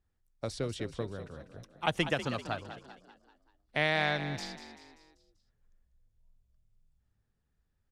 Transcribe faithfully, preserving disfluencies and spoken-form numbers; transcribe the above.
Associate Program Director. I think that's I think enough title. And